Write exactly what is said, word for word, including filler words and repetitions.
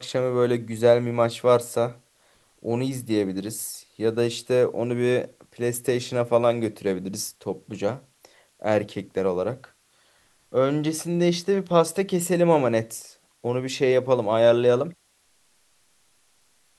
akşamı böyle güzel bir maç varsa onu izleyebiliriz. Ya da işte onu bir PlayStation'a falan götürebiliriz topluca erkekler olarak. Öncesinde işte bir pasta keselim ama net. Onu bir şey yapalım, ayarlayalım.